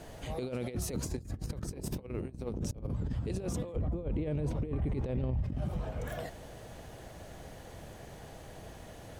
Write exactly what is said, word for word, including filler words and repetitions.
you're gonna get success, successful results. So it's just how it goes. Yeah, let's play the cricket, I know.